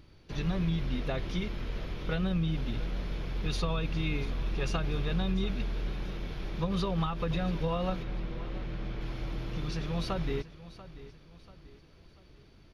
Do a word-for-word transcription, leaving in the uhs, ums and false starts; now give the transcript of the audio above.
De Namibe, daqui para Namibe. Pessoal aí que quer saber onde é Namibe, vamos ao mapa de Angola, que vocês vão saber.